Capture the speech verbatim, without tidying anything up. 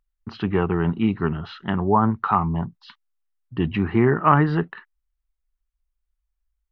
together in eagerness, and one comments, "Did you hear, Isaac?"